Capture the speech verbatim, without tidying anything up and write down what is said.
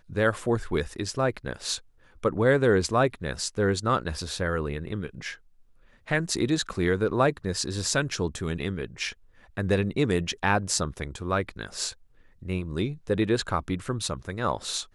there forthwith is likeness. But where there is likeness, there is not necessarily an image. Hence it is clear that likeness is essential to an image, and that an image adds something to likeness, namely, that it is copied from something else.